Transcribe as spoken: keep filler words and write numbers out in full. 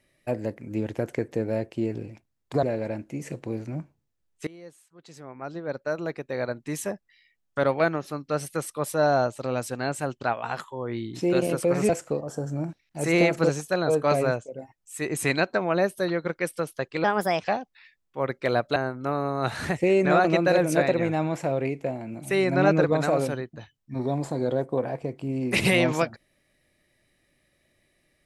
Ah, la libertad que te da aquí el, la garantiza, pues, ¿no? Sí, es muchísimo más libertad la que te garantiza, pero bueno, son todas estas cosas relacionadas al trabajo y todas Sí, estas pues así cosas. las cosas, ¿no? Así Sí, estamos pues así están todo las el país, cosas. pero Si, si no te molesta, yo creo que esto hasta aquí lo vamos a dejar, porque la plan no sí, me no, va a no, quitar el no sueño. terminamos ahorita, ¿no? Sí, Nada no más la nos vamos a, terminamos ahorita. nos vamos a agarrar coraje aquí, Y vamos a,